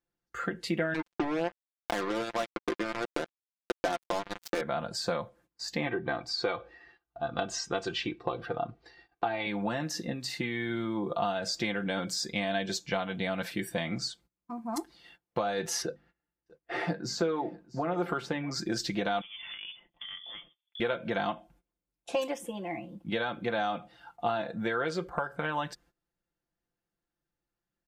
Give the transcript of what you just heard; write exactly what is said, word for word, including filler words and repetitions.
pretty darn cool. I really like what they're doing with it. That's all I'm going to say about it. So, Standard Notes. So, uh, that's that's a cheap plug for them. I went into uh, Standard Notes and I just jotted down a few things. Uh-huh. But, so, one of the first things is to get out. Get up, get out. Change of scenery. Get up, get out. Uh, there is a park that I like to